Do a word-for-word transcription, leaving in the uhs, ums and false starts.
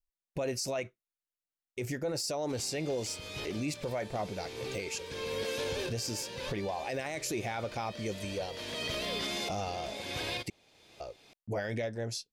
but it's like, if you're going to sell them as singles, at least provide proper documentation. This is pretty wild. And I actually have a copy of the, um, uh, the uh, wiring diagrams